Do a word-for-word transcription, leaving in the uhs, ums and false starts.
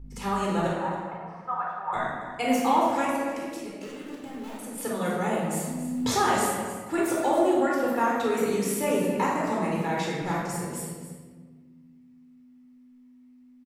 Italian leather and so much more. And it's all priced at fifty to eighty percent less than similar brands. Plus, Quince only works with factories that use safe, ethical manufacturing practices.